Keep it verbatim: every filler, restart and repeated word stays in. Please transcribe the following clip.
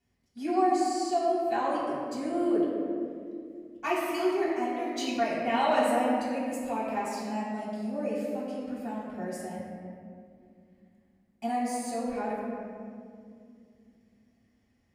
You are so valuable, dude. I feel your energy right now as I'm doing this podcast, and I'm like, you are a fucking profound person. And I'm so proud of you.